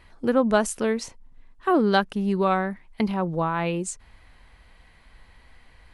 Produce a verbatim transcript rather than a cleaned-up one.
little bustlers. How lucky you are, and how wise.